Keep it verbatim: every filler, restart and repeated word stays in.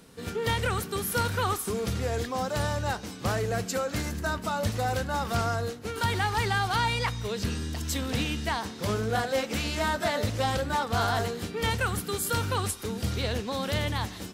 Negros tus ojos, tu piel morena, baila cholita pa'l carnaval. Baila, baila, baila, pollita churita, con la alegría del carnaval. Negros tus ojos, tu piel morena,